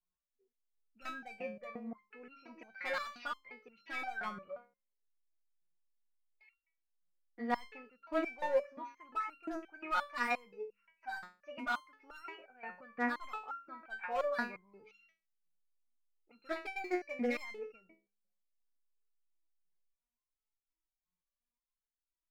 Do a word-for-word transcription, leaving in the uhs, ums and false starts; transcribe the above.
جامدة جدا، وما تطوليش، انت متخيلة على الشط انت مش شايلة الرملة، لكن تدخلي جوه في نص البحر كده تكوني واقفة عادي، فتيجي بقى تطلعي. كنت هغرق اصلا، فالحوار ما عجبنيش. انت رحتي فين اسكندرية قبل كده؟